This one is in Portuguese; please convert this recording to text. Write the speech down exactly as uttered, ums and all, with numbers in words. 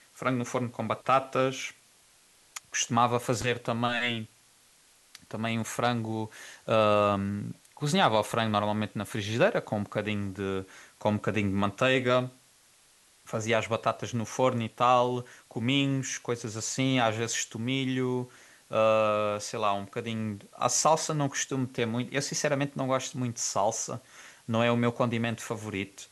frango no forno com batatas. Costumava fazer também, também um frango. ahm, cozinhava o frango normalmente na frigideira com um bocadinho de, com um bocadinho de manteiga. Fazia as batatas no forno e tal, cominhos, coisas assim, às vezes tomilho, ah, sei lá, um bocadinho. A salsa não costumo ter muito. Eu sinceramente não gosto muito de salsa, não é o meu condimento favorito.